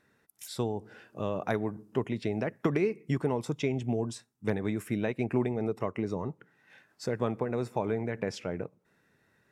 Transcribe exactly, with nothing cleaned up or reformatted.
So uh, I would totally change that. Today, you can also change modes whenever you feel like, including when the throttle is on. So at one point, I was following their test rider.